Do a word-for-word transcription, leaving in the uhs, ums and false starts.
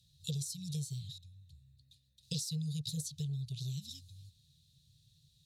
et les semi-déserts. Elle se nourrit principalement de lièvres,